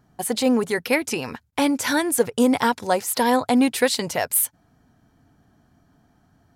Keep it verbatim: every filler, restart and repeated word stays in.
messaging with your care team, and tons of in-app lifestyle and nutrition tips.